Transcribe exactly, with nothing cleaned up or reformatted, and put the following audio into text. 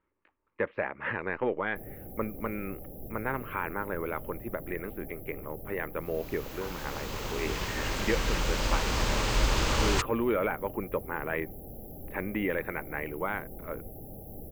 เจ็บแสบมากนะเขาบอกว่ามันมันมันน่ารำคาญมากเลยเวลาคนที่แบบเรียนหนังสือเก่งๆแล้วพยายามจะโม้เกี่ยวกับเรื่องมหาลัยของตัวเองเยอะจนเกินไปคือเขารู้อยู่แล้วแหละว่าคุณจบมหาลัยชั้นดีอะไรขนาดไหนหรือว่าเอ่อ